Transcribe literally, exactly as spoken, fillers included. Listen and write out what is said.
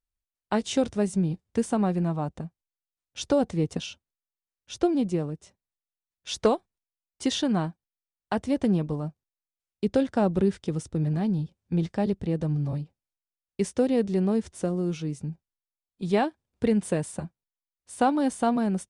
А черт возьми, ты сама виновата. Что ответишь? Что мне делать? Что? Тишина. Ответа не было. И только обрывки воспоминаний мелькали предо мной. История длиной в целую жизнь. Я – принцесса. Самая-самая настоящая.